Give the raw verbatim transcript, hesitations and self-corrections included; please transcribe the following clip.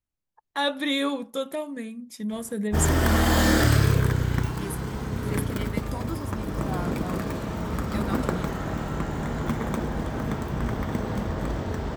Abriu totalmente. Nossa, deve ser muito. E esse menino me fez querer ver todos os livros da, da autora. Eu não queria.